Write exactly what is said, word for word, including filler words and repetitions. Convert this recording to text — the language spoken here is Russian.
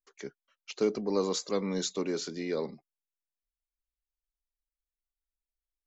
Что это была за странная история с одеялом?